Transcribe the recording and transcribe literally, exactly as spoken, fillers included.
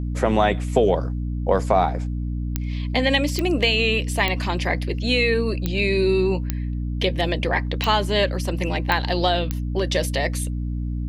from like four or five. And then I'm assuming they sign a contract with you, you give them a direct deposit or something like that. I love logistics.